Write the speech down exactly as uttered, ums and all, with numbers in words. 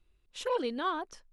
Surely not.